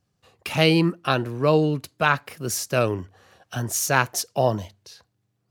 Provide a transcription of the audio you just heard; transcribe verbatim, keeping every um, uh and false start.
came and rolled back the stone and sat on it.